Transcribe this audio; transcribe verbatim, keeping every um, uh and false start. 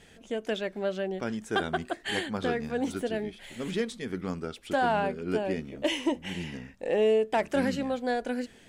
Ja też jak marzenie. Pani ceramik, jak marzenie. Tak, pani ceramik. No wdzięcznie wyglądasz przy tak, tym lepieniu tak. gliny. Yy, tak, trochę się, można, trochę się